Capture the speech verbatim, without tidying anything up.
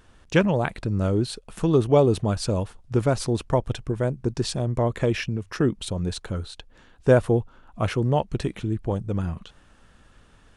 General Acton knows, full as well as myself, the vessels proper to prevent the disembarkation of troops on this coast. Therefore, I shall not particularly point them out.